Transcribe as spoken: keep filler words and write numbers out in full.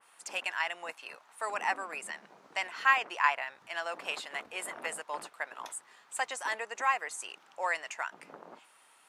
Take an item with you, for whatever reason. Then hide the item in a location that isn't visible to criminals, such as under the driver's seat or in the trunk.